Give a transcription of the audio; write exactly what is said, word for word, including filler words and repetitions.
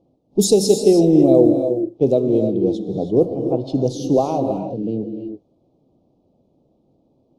O C C P um é o P W M do aspirador, para partida suave também